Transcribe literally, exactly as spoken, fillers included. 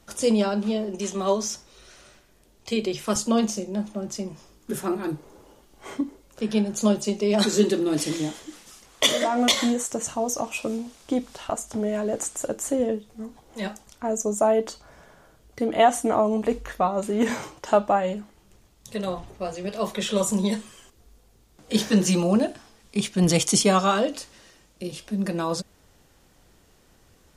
achtzehn Jahren hier in diesem Haus tätig. Fast neunzehn, ne? neunzehn. Wir fangen an. Wir gehen ins neunzehnte Jahr. Wir sind im neunzehnten Jahr. Wie lange wie es das Haus auch schon gibt, hast du mir ja letztens erzählt. Ne? Ja. Also seit dem ersten Augenblick quasi dabei. Genau, quasi mit aufgeschlossen hier. Ich bin Simone, ich bin sechzig Jahre alt, ich bin genauso